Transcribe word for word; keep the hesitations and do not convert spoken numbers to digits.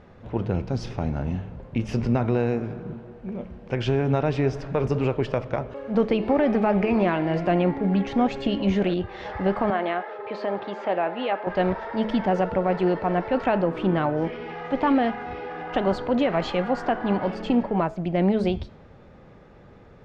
Kurde, ale to jest fajna, nie? I co nagle... No, także na razie jest bardzo duża huśtawka. Do tej pory dwa genialne, zdaniem publiczności i jury, wykonania piosenki C'est la vie, a potem Nikita zaprowadziły pana Piotra do finału. Pytamy, czego spodziewa się w ostatnim odcinku Must Be The Music.